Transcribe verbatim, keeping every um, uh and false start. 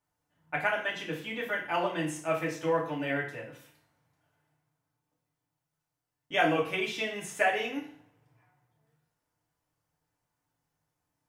I kind of mentioned a few different elements of historical narrative. Yeah, location, setting.